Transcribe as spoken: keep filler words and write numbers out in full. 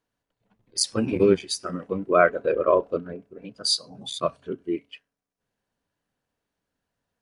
Espanha hoje está na vanguarda da Europa na implementação do software vídeo.